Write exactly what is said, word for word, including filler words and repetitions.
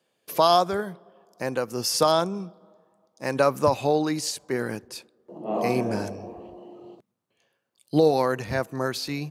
Father, and of the Son, and of the Holy Spirit. Amen. Lord, have mercy.